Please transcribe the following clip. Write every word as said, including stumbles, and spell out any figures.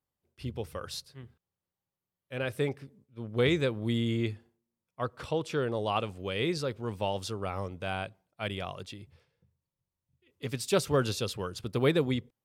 people first. Mm. And I think the way that we, our culture in a lot of ways, like revolves around that ideology. If it's just words, it's just words. But the way that we